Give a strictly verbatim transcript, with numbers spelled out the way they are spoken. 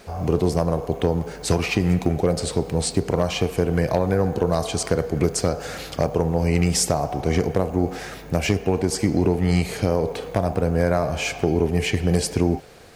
Bude to znamenat potom zhoršení konkurenceschopnosti pro naše firmy, ale nejen pro nás v České republice, ale pro mnoho jiných států. Takže opravdu na všech politických úrovních, od pana premiéra až po úrovni všech ministrů,